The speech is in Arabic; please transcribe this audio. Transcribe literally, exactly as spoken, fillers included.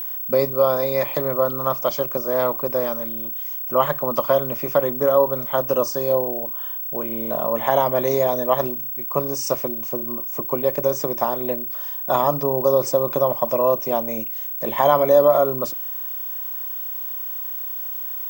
بقيت بقى إيه حلمي بقى إن أنا أفتح شركة زيها وكده، يعني ال الواحد كان متخيّل إن في فرق كبير أوي بين الحياة الدراسية و وال والحياة العملية، يعني الواحد بيكون لسه في ال في الم في الكلية كده لسه بيتعلّم، آآ عنده جدول ثابت كده محاضرات، يعني الحياة العملية بقى المس